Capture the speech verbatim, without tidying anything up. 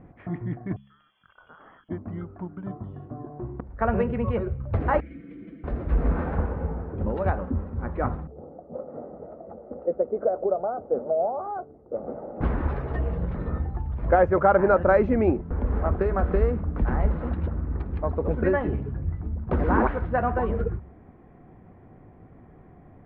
Eu tenho um probleminha. Calango, vem aqui, vem aqui. Ai! Boa, garoto. Aqui, ó. Esse aqui é a cura master? Nossa! Cara, esse é o cara vindo atrás de mim. Matei, matei. Nice. Nossa, tô com três. Relaxa, o Zerão tá indo.